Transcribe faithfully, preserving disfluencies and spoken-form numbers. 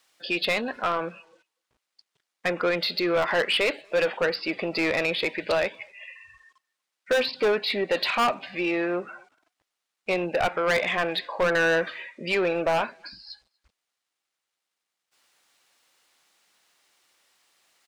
keychain. Um, I'm going to do a heart shape, but of course you can do any shape you'd like. First, go to the top view in the upper right hand corner viewing box.